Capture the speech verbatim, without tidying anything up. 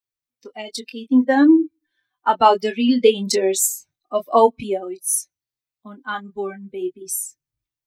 to educating them about the real dangers of opioids on unborn babies.